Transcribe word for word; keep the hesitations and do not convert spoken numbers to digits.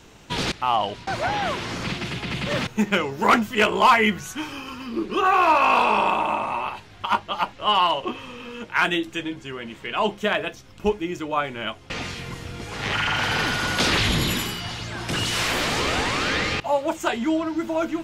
Ow. Run for your lives! Oh, and it didn't do anything. Okay, let's put these away now. Oh, what's that? You want to revive your